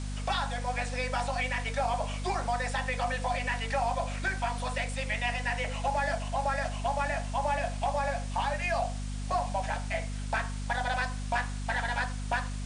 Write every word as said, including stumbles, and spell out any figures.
Pas de mauvaise rivation in the club. Tout le monde est sapé comme il faut in the club. Les femmes sont sexy, vénères in the. On va le, on va le, on va le, on va le, on va le. Allez, oh. Bombo clap, hey. Pat, pat, pat, pat, pat, pat, pat, pat, pat.